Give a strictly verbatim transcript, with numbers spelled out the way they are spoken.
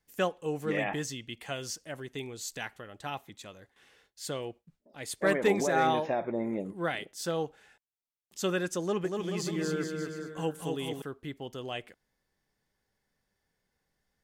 felt overly yeah. busy because everything was stacked right on top of each other. So I spread things out. That's happening and... Right. So so that it's a little bit, a little bit easier, easier, hopefully, hopefully, for people to like